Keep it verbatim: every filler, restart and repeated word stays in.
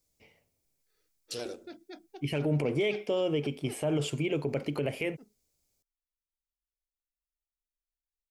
Claro. Hice algún proyecto de que quizás lo subí, lo compartí con la gente.